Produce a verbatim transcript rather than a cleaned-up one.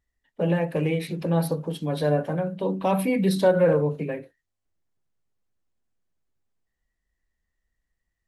कलह कलेश इतना सब कुछ मचा रहता ना, तो काफी डिस्टर्ब है लोगों की लाइफ।